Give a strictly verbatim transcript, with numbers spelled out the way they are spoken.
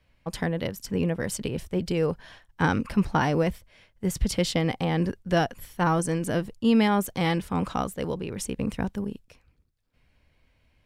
alternatives to the university if they do um, comply with this petition and the thousands of emails and phone calls they will be receiving throughout the week.